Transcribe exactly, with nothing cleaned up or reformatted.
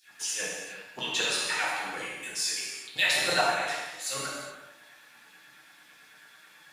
Instead, we'll just have to wait and see. Next for the diet. So